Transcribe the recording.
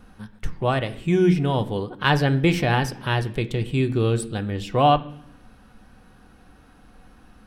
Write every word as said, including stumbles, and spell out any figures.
to write a huge novel as ambitious as Victor Hugo's Les Miserables.